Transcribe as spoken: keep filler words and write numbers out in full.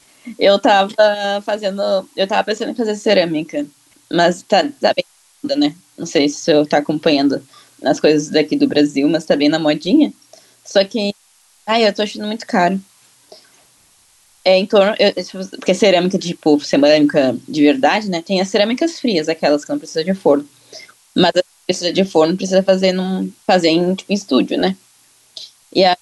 Eu tava fazendo... Eu tava pensando em fazer cerâmica. Mas tá, tá bem na moda, né? Não sei se o senhor tá acompanhando as coisas daqui do Brasil, mas tá bem na modinha. Só que... Ai, eu tô achando muito caro. É em torno... Eu, porque cerâmica, tipo, cerâmica de verdade, né? Tem as cerâmicas frias, aquelas que não precisam de forno. Mas a que precisa de forno precisa fazer, num, fazer em, tipo, em estúdio, né? E aí